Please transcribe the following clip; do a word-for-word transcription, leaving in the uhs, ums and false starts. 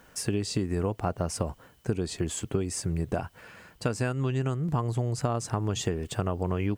쓰리 씨디로 받아서 들으실 수도 있습니다. 자세한 문의는 방송사 사무실 전화번호 육